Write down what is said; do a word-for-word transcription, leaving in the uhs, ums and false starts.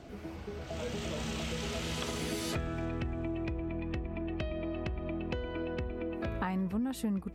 Einen wunderschönen guten